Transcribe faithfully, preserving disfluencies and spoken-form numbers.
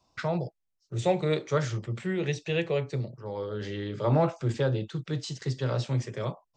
chambre, je sens que, tu vois, je peux plus respirer correctement. Genre, heu, j'ai vraiment je peux faire des toutes petites respirations et cetera.